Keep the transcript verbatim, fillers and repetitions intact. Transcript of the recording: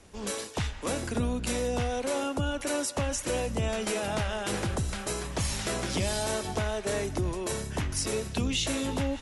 В округе аромат распространяя, я подойду к цветущему